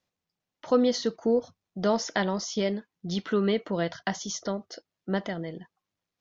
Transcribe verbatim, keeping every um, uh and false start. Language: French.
Premiers secours, danse à l'ancienne, diplômée pour être assistante maternelle.